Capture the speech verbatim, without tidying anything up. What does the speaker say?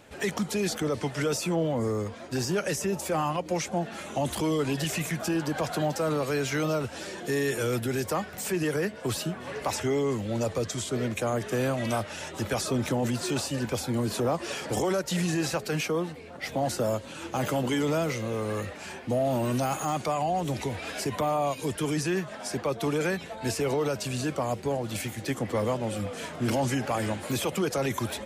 Écoutez ce que la population euh, désire, essayer de faire un rapprochement entre les difficultés départementales, régionales et euh, de l'État, fédéré aussi, parce que on n'a pas tous le même caractère, on a des personnes qui ont envie de ceci, des personnes qui ont envie de cela, relativiser certaines choses. Je pense à un cambriolage. Euh, bon, on a un par an, donc c'est pas autorisé, c'est pas toléré, mais c'est relativisé par rapport aux difficultés qu'on peut avoir dans une, une grande ville, par exemple. Mais surtout être à l'écoute.